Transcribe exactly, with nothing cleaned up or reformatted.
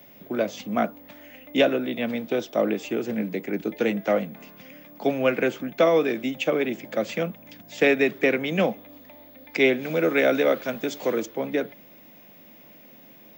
SIMAT y a los lineamientos establecidos en el decreto treinta veinte. Como el resultado de dicha verificación, se determinó que el número real de vacantes corresponde a